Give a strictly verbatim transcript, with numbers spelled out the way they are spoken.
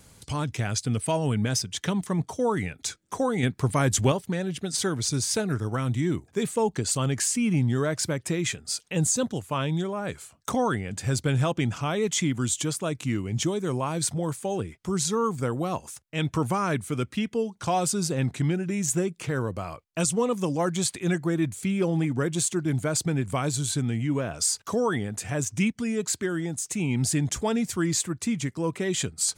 Podcast and the following message come from Corient. Corient provides wealth management services centered around you. They focus on exceeding your expectations and simplifying your life. Corient has been helping high achievers just like you enjoy their lives more fully, preserve their wealth, and provide for the people, causes, and communities they care about. As one of the largest integrated fee-only registered investment advisors in the U S, Corient has deeply experienced teams in twenty-three strategic locations.